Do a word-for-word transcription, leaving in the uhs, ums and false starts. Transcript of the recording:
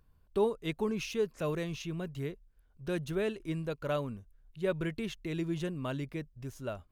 तो एकोणीसशे चौऱ्याऐंशी मध्ये the jewel in the crown या ब्रिटिश टेलिव्हिजन मालिकेत दिसला.